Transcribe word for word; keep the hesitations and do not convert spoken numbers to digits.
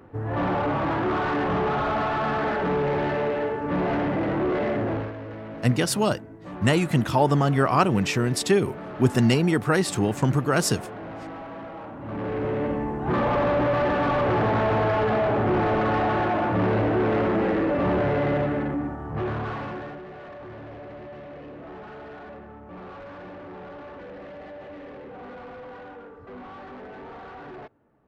And guess what? Now you can call them on your auto insurance too, with the Name Your Price tool from Progressive.